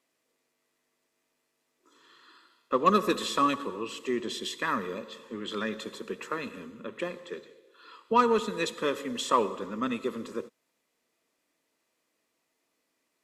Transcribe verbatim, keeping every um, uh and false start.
But one of the disciples, Judas Iscariot, who was later to betray him, objected. Why wasn't this perfume sold and the money given to the